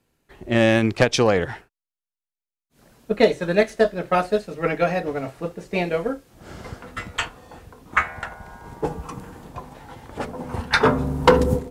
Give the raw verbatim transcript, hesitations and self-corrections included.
and catch you later. Okay, so the next step in the process is we're going to go ahead and we're going to flip the stand over.